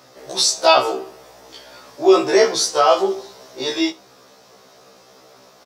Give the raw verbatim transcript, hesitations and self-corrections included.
Gustavo. O André Gustavo, ele